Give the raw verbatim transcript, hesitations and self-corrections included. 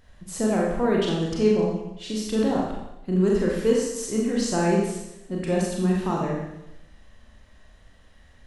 and set our porridge on the table, she stood up, and with her fists in her sides, addressed my father.